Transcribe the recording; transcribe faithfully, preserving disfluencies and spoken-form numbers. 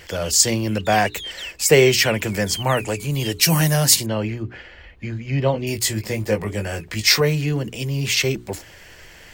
uh, singing in the back stage, trying to convince Mark, like, you need to join us. You know, you you you don't need to think that we're going to betray you in any shape or